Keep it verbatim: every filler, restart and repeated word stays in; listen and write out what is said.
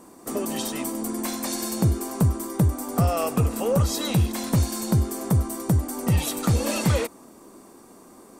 Odyssey. Aber Vorsicht!